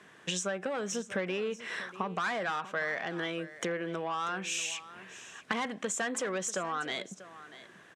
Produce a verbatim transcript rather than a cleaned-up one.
Just like, oh, this is pretty. I'll buy it off her. And then I threw it in the wash. I had it, the sensor was still on it.